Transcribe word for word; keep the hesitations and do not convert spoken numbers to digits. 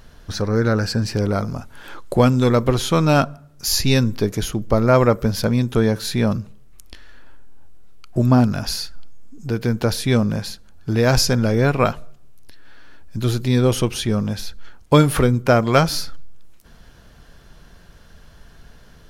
Se revela la esencia del alma. Cuando la persona siente que su palabra, pensamiento y acción humanas, de tentaciones, le hacen la guerra, entonces tiene dos opciones: o enfrentarlas